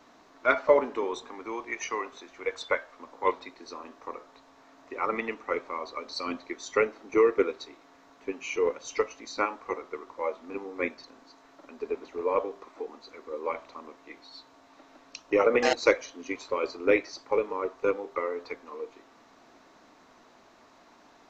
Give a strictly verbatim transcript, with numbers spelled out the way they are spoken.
Our folding doors come with all the assurances you would expect from a quality design product. The aluminium profiles are designed to give strength and durability to ensure a structurally sound product that requires minimal maintenance and delivers reliable performance over a lifetime of use. The aluminium sections utilise the latest polyimide thermal barrier technology.